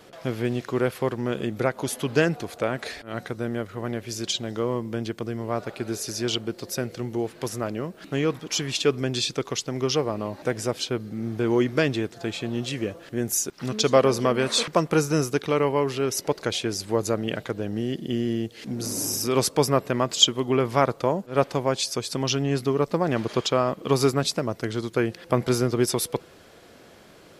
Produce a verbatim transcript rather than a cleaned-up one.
w wyniku reform i braku studentów, tak? Akademia Wychowania Fizycznego będzie podejmowała takie decyzje, żeby to centrum było w Poznaniu. No i od, oczywiście odbędzie się to kosztem Gorzowa. No, tak zawsze było i będzie, tutaj się nie dziwię. Więc no, trzeba rozmawiać. Pan prezydent zdeklarował, że spotka się z władzami Akademii i z, rozpozna temat, czy w ogóle warto ratować coś, co może nie jest do uratowania, bo to trzeba rozeznać temat. Także tutaj pan prezydent obiecał spotkanie.